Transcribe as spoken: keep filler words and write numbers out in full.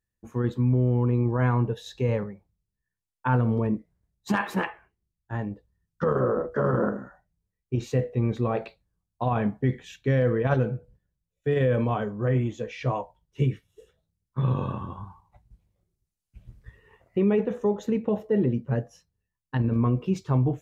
for his morning round of scaring. Alan went snap, snap, and grr, grr. He said things like, I'm big scary Alan, fear my razor sharp teeth. He made the frogs leap off their lily pads and the monkeys tumble